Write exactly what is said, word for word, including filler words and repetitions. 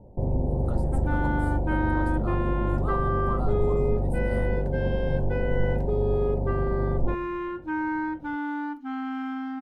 国家説が告知になってましたが、今はもっぱらゴルフですね。